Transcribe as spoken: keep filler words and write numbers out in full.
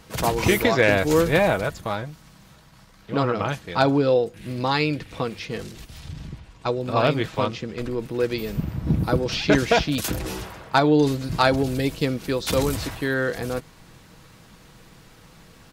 probably kick his ass. For. Yeah, that's fine. You no, no, no. I will mind punch him. I will oh, mind punch fun. him into oblivion. I will shear sheep. I will. I will make him feel so insecure and.